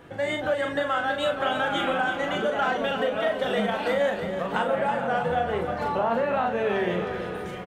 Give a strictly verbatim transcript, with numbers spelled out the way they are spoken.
नहीं, इनको हमने माना नहीं और कान्हा जी बुलाते नहीं तो ताजमहल देख के चले जाते हैं। हेलो राधे राधे राधे राधे।